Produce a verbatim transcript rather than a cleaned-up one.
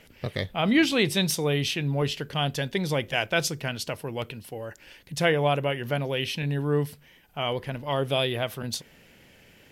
Okay. Um, usually it's insulation, moisture content, things like that. That's the kind of stuff we're looking for. It can tell you a lot about your ventilation in your roof, uh, what kind of R value you have for insulation.